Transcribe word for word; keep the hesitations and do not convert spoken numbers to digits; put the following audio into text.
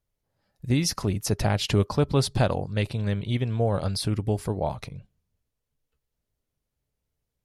These cleats attach to a clipless pedal, making them even more unsuitable for walking.